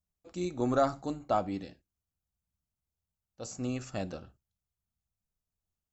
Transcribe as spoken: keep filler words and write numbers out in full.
کی گمراہ کن تعبیریں، تصنیف حیدر۔